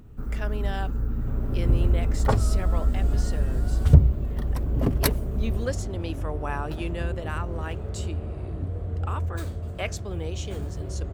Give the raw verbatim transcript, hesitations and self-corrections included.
Coming up in the next several episodes, if you've listened to me for a while, you know that I like to offer explanations and support